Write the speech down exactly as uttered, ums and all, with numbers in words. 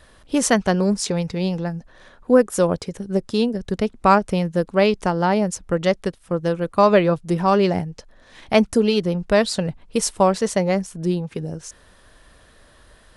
He sent a nuncio into England, who exhorted the king to take part in the great alliance projected for the recovery of the Holy Land, and to lead in person his forces against the infidels.